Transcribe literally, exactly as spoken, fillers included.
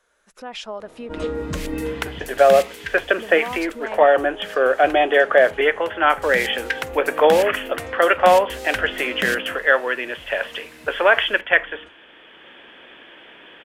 Threshold a few to develop system safety requirements for unmanned aircraft vehicles and operations with the goals of protocols and procedures for airworthiness testing. The selection of Texas